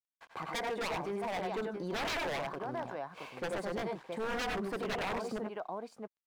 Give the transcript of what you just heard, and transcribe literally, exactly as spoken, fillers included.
바깥쪽에 앉은 사람이 좀 일어나줘야 하거든요. 일어나줘야 하거든요. 그래서 저는 조용한 목소리로 어르신을, 어르신을